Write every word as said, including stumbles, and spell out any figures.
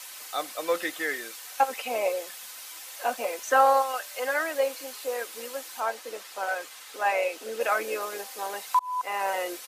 I'm I'm okay curious. Okay. Okay, so in our relationship, we was toxic as fuck. Like, we would argue over the smallest shit, and